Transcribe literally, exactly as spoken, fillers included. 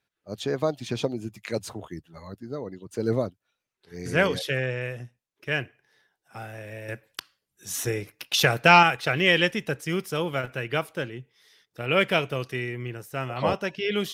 עד שהבנתי שיש שם איזה תקרת זכוכית, ואמרתי, זהו, אני רוצה לבד. זהו, ש... כן. זה, כשאתה, כשאני העליתי את הציוץ ההוא ואתה הגבת לי, אתה לא הכרת אותי מן הסתם, ואמרת כאילו